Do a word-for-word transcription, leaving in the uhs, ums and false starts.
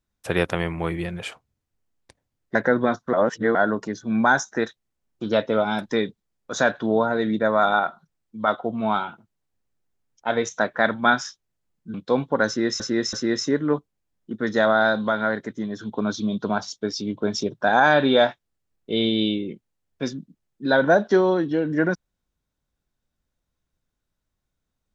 Estaría también muy bien eso. Sacas más provecho a lo que es un máster, que ya te va, te, o sea, tu hoja de vida va, va como a, a destacar más, un montón, por así, dec- así, dec- así decirlo, y pues ya va- van a ver que tienes un conocimiento más específico en cierta área. Eh, pues la verdad, yo, yo, yo no